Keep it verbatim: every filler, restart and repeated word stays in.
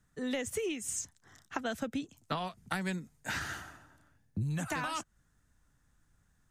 Lesties har været forbi. Nå, ej, men... Nå. Der er...